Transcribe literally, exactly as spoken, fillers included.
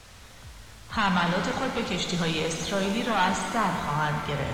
حملات خود به کشتی‌های اسرائیلی را از سر خواهند گرفت.